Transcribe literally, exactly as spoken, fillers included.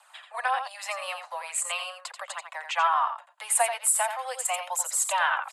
We're not using the employee's name to protect their job. They cited several examples of staff